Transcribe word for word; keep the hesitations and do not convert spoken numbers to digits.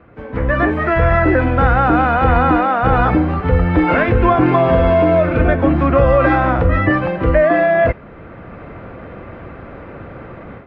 De Selma, ay, tu amor me conturó la